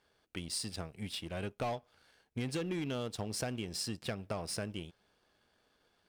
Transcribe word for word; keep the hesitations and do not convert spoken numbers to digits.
比市场预期来得高，年增率呢从 三点四 降到 三点一。